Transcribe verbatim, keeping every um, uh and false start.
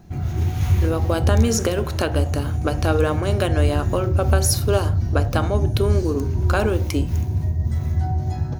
Nibakwata amaizi garikutagata bataburamu engano ya all purpose flour batamu obutunguru, carrot